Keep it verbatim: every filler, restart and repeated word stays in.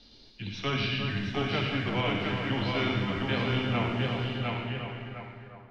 Il s'agit d'une cathédrale du diocèse de Berlin.